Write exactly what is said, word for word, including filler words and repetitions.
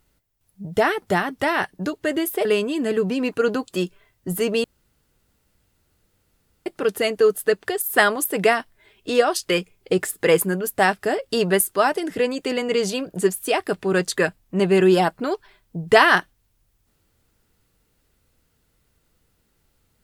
Да, да, да, до петдесет лени на любими продукти. Вземи пет процента отстъпка само сега. И още експресна доставка и безплатен хранителен режим за всяка поръчка. Невероятно? Да!